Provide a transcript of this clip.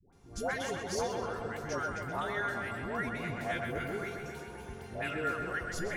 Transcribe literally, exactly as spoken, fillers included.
Special forward, Richard Meyer and Grady have been weak. Editor Briggs